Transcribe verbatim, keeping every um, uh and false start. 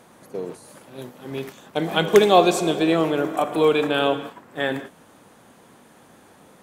those. I, I mean, I'm, I'm putting all this in a video. I'm going to upload it now, and